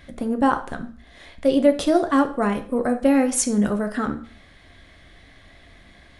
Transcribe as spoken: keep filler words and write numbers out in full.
thing about them. They either kill outright or are very soon overcome.